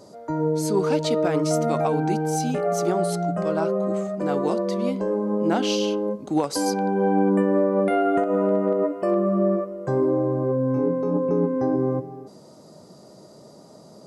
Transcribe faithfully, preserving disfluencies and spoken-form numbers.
Słuchacie Państwo audycji Związku Polaków na Łotwie Nasz Głos.